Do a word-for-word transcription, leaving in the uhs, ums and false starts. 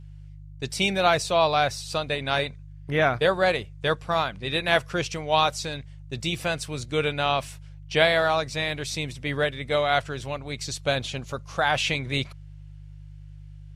The team that I saw last Sunday night, yeah, they're ready. They're primed. They didn't have Christian Watson. The defense was good enough. Jair Alexander seems to be ready to go after his one-week suspension for crashing the